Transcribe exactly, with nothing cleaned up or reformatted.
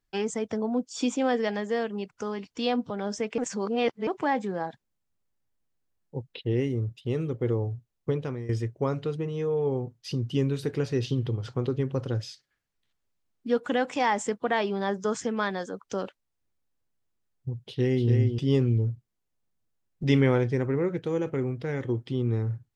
esa y tengo muchísimas ganas de dormir todo el tiempo. No sé qué eso me puede ayudar. Ok, entiendo, pero cuéntame, ¿desde cuánto has venido sintiendo esta clase de síntomas? ¿Cuánto tiempo atrás? Yo creo que hace por ahí unas dos semanas, doctor. Ok, entiendo. Dime, Valentina, primero que todo la pregunta de rutina.